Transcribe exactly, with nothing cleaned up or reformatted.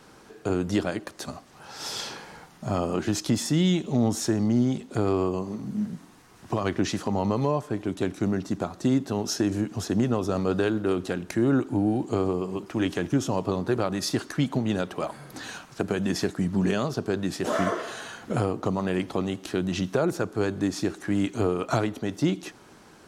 euh, directe. Euh, jusqu'ici, on s'est mis, euh, avec le chiffrement homomorphe, avec le calcul multipartite, on s'est, vu, on s'est mis dans un modèle de calcul où euh, tous les calculs sont représentés par des circuits combinatoires. Ça peut être des circuits booléens, ça peut être des circuits euh, comme en électronique digitale, ça peut être des circuits euh, arithmétiques,